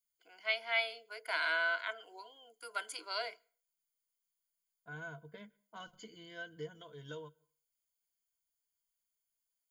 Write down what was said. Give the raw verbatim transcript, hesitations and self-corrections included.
hay hay với cả ăn uống tư vấn chị với. À ok. À, chị đến Hà Nội lâu không?